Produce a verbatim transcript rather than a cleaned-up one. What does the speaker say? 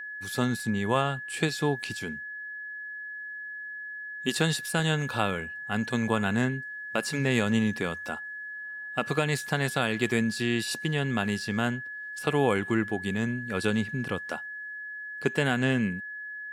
우선순위와 최소 기준. 이천십사 년 가을, 안톤과 나는 마침내 연인이 되었다. 아프가니스탄에서 알게 된 지 십이 년 만이지만 서로 얼굴 보기는 여전히 힘들었다. 그때 나는